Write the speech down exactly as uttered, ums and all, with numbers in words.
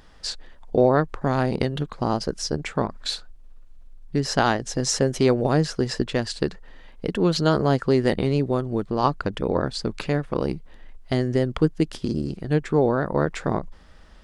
or pry into closets and trunks. Besides, as Cynthia wisely suggested, it was not likely that anyone would lock a door so carefully and then put the key in a drawer or a trunk.